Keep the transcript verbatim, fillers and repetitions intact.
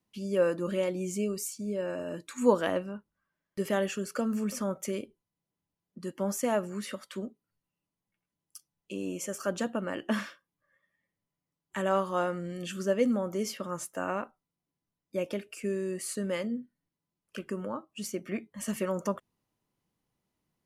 puis euh, de réaliser aussi euh, tous vos rêves, de faire les choses comme vous le sentez, de penser à vous surtout, et ça sera déjà pas mal. Alors, euh, je vous avais demandé sur Insta, il y a quelques semaines, quelques mois, je sais plus, ça fait longtemps que